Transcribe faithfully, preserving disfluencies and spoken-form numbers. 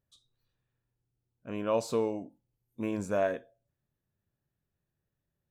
I mean, it also means that